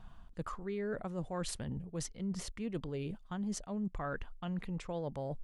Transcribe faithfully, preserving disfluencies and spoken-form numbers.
The career of the horseman was indisputably, on his own part, uncontrollable,